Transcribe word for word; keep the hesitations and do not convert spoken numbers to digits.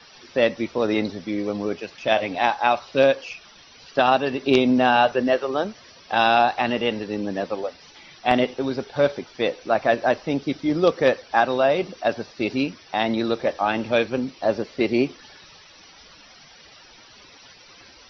said before the interview when we were just chatting, our, our search started in uh, the Netherlands uh, and it ended in the Netherlands. And it, it was a perfect fit. Like, I, I think if you look at Adelaide as a city and you look at Eindhoven as a city,